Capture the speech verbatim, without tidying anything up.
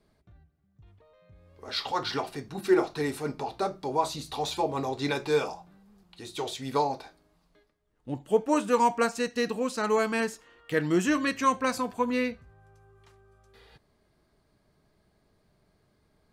Je crois que je leur fais bouffer leur téléphone portable pour voir s'ils se transforment en ordinateur. Question suivante. On te propose de remplacer Tedros à l'O M S. Quelles mesures mets-tu en place en premier ?